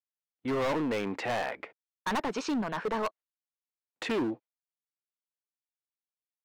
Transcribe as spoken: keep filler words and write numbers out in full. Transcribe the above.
Your own name tag. あなた自身の名札を。two.